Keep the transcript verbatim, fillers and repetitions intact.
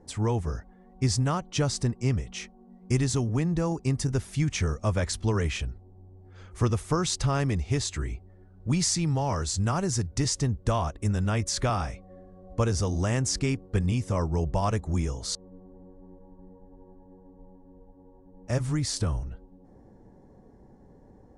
rover is not just an image, it is a window into the future of exploration. For the first time in history, we see Mars not as a distant dot in the night sky, but as a landscape beneath our robotic wheels. Every stone,